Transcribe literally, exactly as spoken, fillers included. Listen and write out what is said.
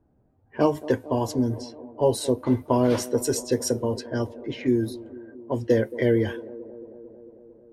Health departments also compile statistics about health issues of their area.